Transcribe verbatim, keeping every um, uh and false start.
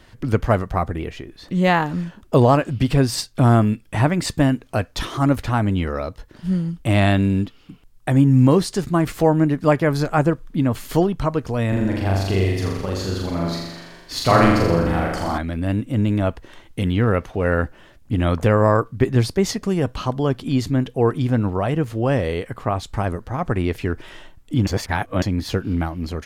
the private property issues. Yeah. A lot of, because um, having spent a ton of time in Europe mm-hmm. and I mean, most of my formative, like I was either, you know, fully public land in the Cascades or places when I was starting to learn how to climb, and then ending up in Europe where, you know, there are, there's basically a public easement or even right of way across private property if you're, you know, certain mountains or